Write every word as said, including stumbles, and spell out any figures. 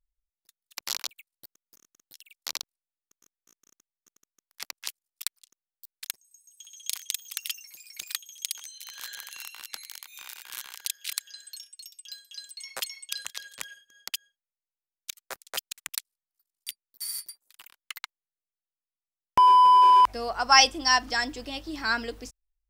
तो अब I think आप जान चुके हैं कि हाँ हम लोग